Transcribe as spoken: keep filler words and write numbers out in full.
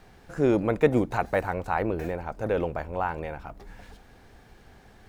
คือมันก็อยู่ถัดไปทางซ้ายมือเนี่ยนะครับถ้าเดินลงไปข้างล่างเนี่ยนะครับ